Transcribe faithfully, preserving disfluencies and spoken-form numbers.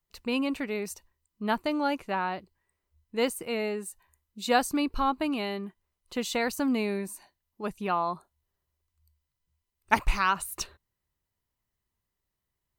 being introduced. Nothing like that. This is just me popping in to share some news with y'all. I passed.